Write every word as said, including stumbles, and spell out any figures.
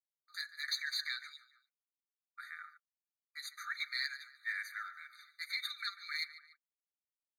Extra schedule. Yeah. It's pretty mandatory. Yeah, it's very good. If you told me I'm waiting,